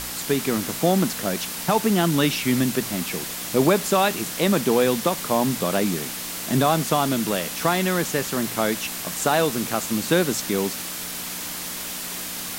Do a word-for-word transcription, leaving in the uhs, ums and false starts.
speaker and performance coach, helping unleash human potential. Her website is emma doyle dot com dot a u. And I'm Simon Blair, trainer, assessor and coach of sales and customer service skills